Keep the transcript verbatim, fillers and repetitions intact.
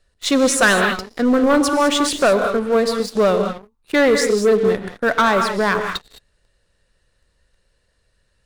She was silent, and when once more she spoke, her voice was low, curiously rhythmic, her eyes rapt.